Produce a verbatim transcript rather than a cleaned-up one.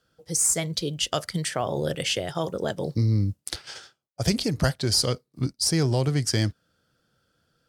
percentage of control at a shareholder level. Mm. I think in practice I see a lot of examples